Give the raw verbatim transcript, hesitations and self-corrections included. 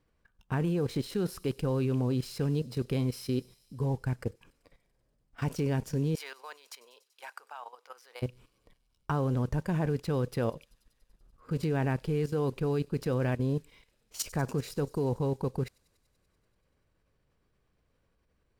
有吉修介教諭も一緒に受験し合格。はちがつにじゅうごにちに役場を訪れ、青野隆治町長、藤原慶三教育長らに資格取得を報告し、